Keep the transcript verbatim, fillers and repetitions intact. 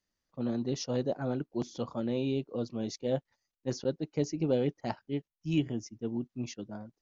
کننده شاهد عمل گستاخانهی یک آزمایشگر نسبت به کسی که برای تحقیق دیر رسیده بود میشدند.